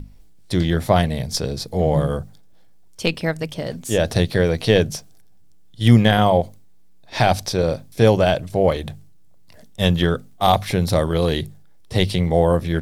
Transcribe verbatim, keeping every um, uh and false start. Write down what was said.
do your finances or take care of the kids. Yeah, take care of the kids. You now have to fill that void, and your options are really taking more of your